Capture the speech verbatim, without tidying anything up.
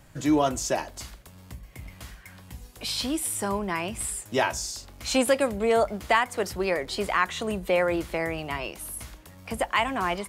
do on set? She's so nice. Yes. She's like a real, that's what's weird. She's actually very, very nice. Because I don't know, I just